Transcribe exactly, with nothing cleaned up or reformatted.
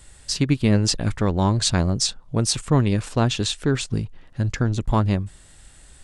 He begins after a long silence, when Sophronia flashes fiercely and turns upon him.